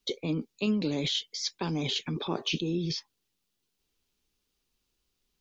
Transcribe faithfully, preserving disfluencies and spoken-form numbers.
in English, Spanish and Portuguese.